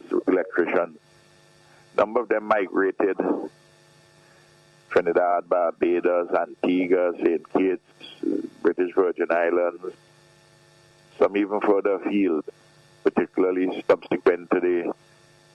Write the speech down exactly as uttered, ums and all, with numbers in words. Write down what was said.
electricians. A number of them migrated. Trinidad, Barbados, Antigua, Saint Kitts, British Virgin Islands, some even further afield, particularly subsequent to the